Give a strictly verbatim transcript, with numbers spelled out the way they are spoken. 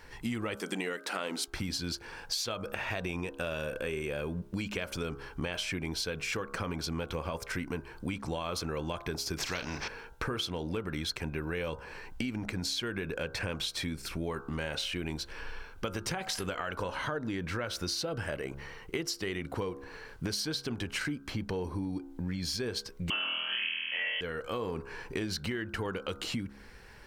You write that the New York Times piece's subheading uh, a, a week after the mass shooting said shortcomings in mental health treatment, weak laws, and a reluctance to threaten personal liberties can derail even concerted attempts to thwart mass shootings. But the text of the article hardly addressed the subheading. It stated, quote, the system to treat people who resist their own is geared toward acute